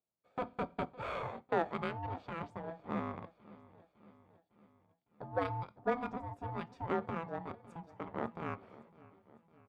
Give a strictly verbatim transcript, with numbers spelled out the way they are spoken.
When, when it doesn't seem like you have had one, it seems like